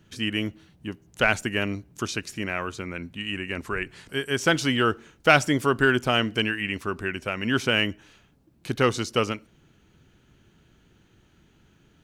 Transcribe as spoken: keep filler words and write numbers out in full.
eating, you fast again for sixteen hours, and then you eat again for eight. Essentially, you're fasting for a period of time, then you're eating for a period of time. And you're saying ketosis doesn't